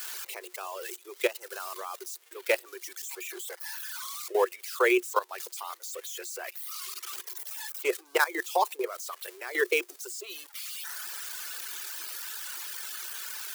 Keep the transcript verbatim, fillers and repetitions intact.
Kenny Golladay. You go get him an Allen Robinson. You go get him a Juju Smith-Schuster. Or you trade for Michael Thomas, let's just say. Now you're talking about something. Now you're able to see